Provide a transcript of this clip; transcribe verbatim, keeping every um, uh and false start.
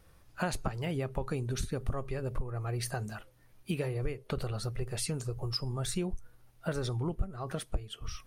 A Espanya hi ha poca indústria pròpia de programari estàndard, i gairebé totes les aplicacions de consum massiu es desenvolupen a altres països.